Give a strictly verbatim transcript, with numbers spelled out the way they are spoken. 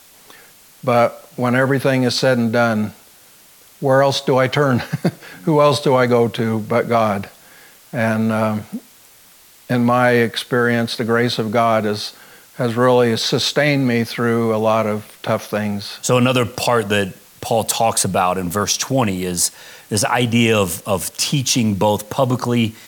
But when everything is said and done, where else do I turn? Who else do I go to but God? And um, in my experience, the grace of God is, has really sustained me through a lot of tough things. So another part that Paul talks about in verse twenty is this idea of, of teaching both publicly